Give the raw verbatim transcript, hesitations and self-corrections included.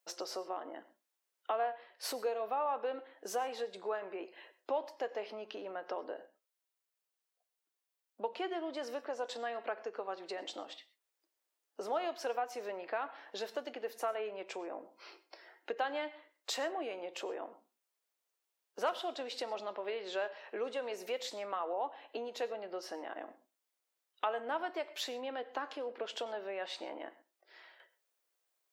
zastosowanie. Ale sugerowałabym zajrzeć głębiej pod te techniki i metody. Bo kiedy ludzie zwykle zaczynają praktykować wdzięczność? Z mojej obserwacji wynika, że wtedy, kiedy wcale jej nie czują. Pytanie, czemu jej nie czują? Zawsze oczywiście można powiedzieć, że ludziom jest wiecznie mało i niczego nie doceniają. Ale nawet jak przyjmiemy takie uproszczone wyjaśnienie,